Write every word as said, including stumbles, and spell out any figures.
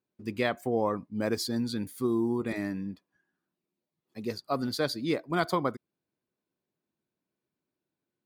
the gap for medicines and food and I guess other necessity. Yeah, we're not talking about the